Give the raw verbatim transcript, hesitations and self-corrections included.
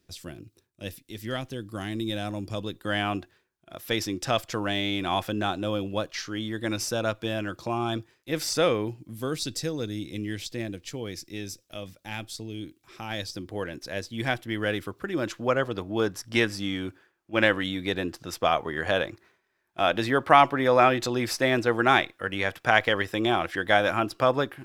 best friend. If if you're out there grinding it out on public ground, uh, facing tough terrain, often not knowing what tree you're going to set up in or climb, if so, versatility in your stand of choice is of absolute highest importance, as you have to be ready for pretty much whatever the woods gives you whenever you get into the spot where you're heading. Uh, does your property allow you to leave stands overnight, or do you have to pack everything out? If you're a guy that hunts public,